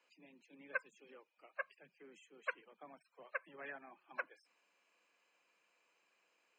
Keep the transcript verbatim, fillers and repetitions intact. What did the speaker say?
いちねんじゅうにがつじゅうよっか、北九州市若松区は岩屋の浜です。